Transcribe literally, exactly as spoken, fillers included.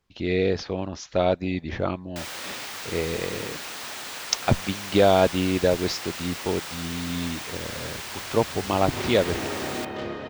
che sono stati, diciamo, eh, avvinghiati da questo tipo di eh, purtroppo malattia, perché